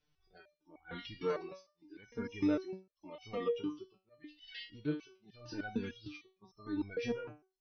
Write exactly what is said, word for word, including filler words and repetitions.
Michaliki była u nas dyrektor gimnazjum, tłumaczyła, dlaczego chce to zrobić, i był przewodniczący Rady Rodziców Szkoły Podstawowej numer siedem,